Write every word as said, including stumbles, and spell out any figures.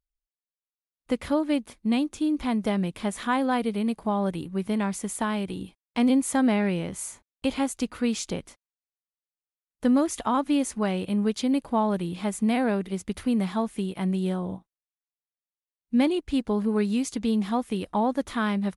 The COVID nineteen pandemic has highlighted inequality within our society, and in some areas, it has decreased it. The most obvious way in which inequality has narrowed is between the healthy and the ill. Many people who were used to being healthy all the time have